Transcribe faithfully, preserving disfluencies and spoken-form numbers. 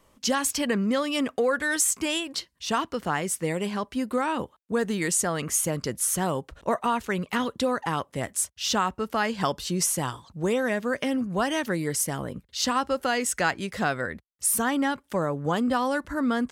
Just hit a million orders stage? Shopify's there to help you grow. Whether you're selling scented soap or offering outdoor outfits, Shopify helps you sell. Wherever and whatever you're selling, Shopify's got you covered. Sign up for a one dollar per month